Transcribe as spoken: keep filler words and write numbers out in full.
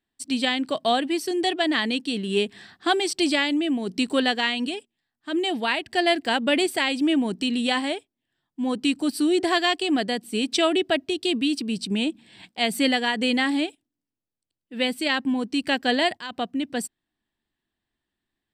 इस डिजाइन को और भी सुंदर बनाने के लिए हम इस डिजाइन में मोती को लगाएंगे। हमने वाइट कलर का बड़े साइज में मोती लिया है। मोती को सुई धागा के मदद से चौड़ी पट्टी के बीच बीच में ऐसे लगा देना है। वैसे आप मोती का कलर आप अपने पसंद